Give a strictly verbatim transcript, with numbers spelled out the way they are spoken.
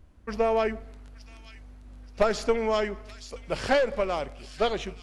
دا وایو تاسو ته وایو د خیر په لار کې دغه